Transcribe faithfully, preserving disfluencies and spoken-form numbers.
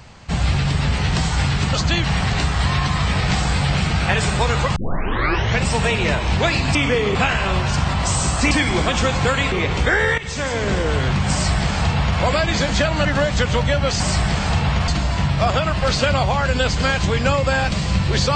Steve. And his opponent from Pennsylvania, weighing pounds, two hundred thirty, Richards. Well, ladies and gentlemen, Richards will give us one hundred percent of heart in this match. We know that. We saw